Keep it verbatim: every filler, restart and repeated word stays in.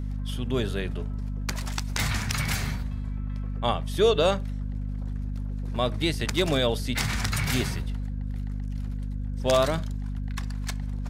Сюда зайду. А, все, да? Мак десять. Где мой эл си десять? Фара.